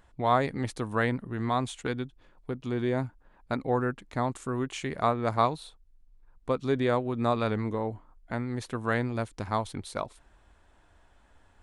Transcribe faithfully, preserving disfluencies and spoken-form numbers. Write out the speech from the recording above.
Why Mister Vrain remonstrated with Lydia and ordered Count Ferrucci out of the house, but Lydia would not let him go, and Mister Vrain left the house himself.